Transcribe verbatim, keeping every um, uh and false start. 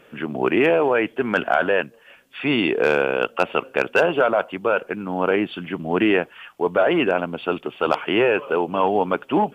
الجمهورية، ويتم الإعلان في قصر قرطاج على اعتبار أنه رئيس الجمهورية، وبعيد على مسألة الصلاحيات أو ما هو مكتوب،